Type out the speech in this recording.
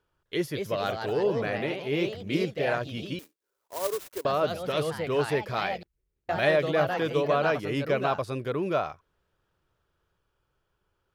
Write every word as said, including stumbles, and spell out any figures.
اس اتوار کو میں نے ایک میل تیراکی کی اور اس کے بعد دس ڈوسے کھائے۔ میں اگلے ہفتے دوبارہ یہی کرنا پسند کروں گا۔